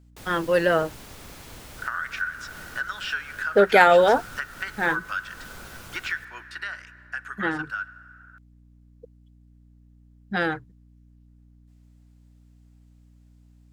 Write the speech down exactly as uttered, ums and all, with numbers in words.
हाँ बोलो। तो क्या हुआ? हाँ हाँ हाँ